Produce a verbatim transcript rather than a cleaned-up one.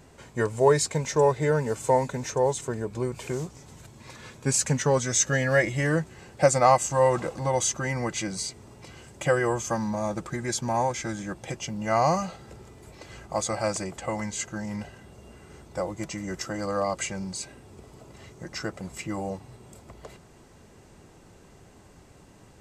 your voice control here and your phone controls for your Bluetooth. This controls your screen right here. Has an off-road little screen which is carryover from uh, the previous model. It shows you your pitch and yaw. Also has a towing screen that will get you your trailer options, your trip and fuel.